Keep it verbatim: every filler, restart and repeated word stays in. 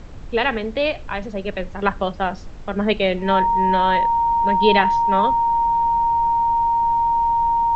claramente a veces hay que pensar las cosas, por más de que no, no, no quieras, ¿no?